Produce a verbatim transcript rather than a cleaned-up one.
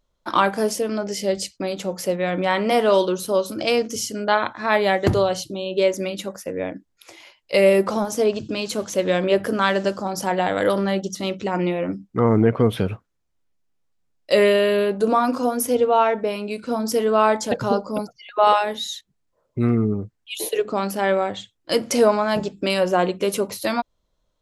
Arkadaşlarımla dışarı çıkmayı çok seviyorum. Yani nere olursa olsun ev dışında her yerde dolaşmayı, gezmeyi çok seviyorum. Ee, konsere gitmeyi çok seviyorum. Yakınlarda da konserler var. Onlara gitmeyi planlıyorum. Aa, ne konseri? Ee, Duman konseri var, Bengü konseri var, Çakal konseri var. Hmm. Bir sürü konser var. Ee, Teoman'a gitmeyi özellikle çok istiyorum.